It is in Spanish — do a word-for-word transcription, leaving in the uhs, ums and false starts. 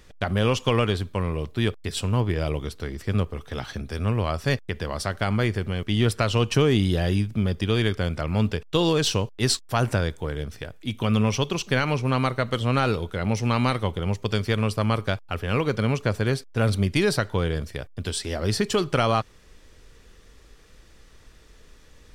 Cambia los colores y ponlo lo tuyo. Que es una obviedad lo que estoy diciendo, pero es que la gente no lo hace. Que te vas a Canva y dices, me pillo estas ocho y ahí me tiro directamente al monte. Todo eso es falta de coherencia. Y cuando nosotros creamos una marca personal o creamos una marca o queremos potenciar nuestra marca, al final lo que tenemos que hacer es transmitir esa coherencia. Entonces, si habéis hecho el trabajo